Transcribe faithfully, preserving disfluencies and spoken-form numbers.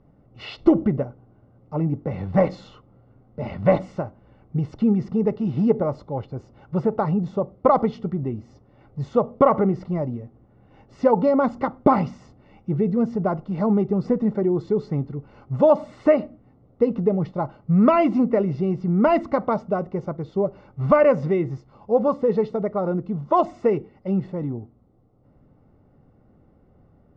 estúpida, além de perverso, perversa, mesquinho, mesquinha que ria pelas costas. Você está rindo de sua própria estupidez, de sua própria mesquinharia. Se alguém é mais capaz e veio de uma cidade que realmente tem um centro inferior ao seu centro, você tem que demonstrar mais inteligência e mais capacidade que essa pessoa várias vezes. Ou você já está declarando que você é inferior.